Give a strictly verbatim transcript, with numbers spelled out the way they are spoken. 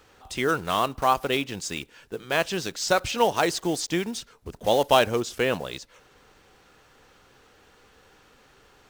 tier nonprofit agency that matches exceptional high school students with qualified host families.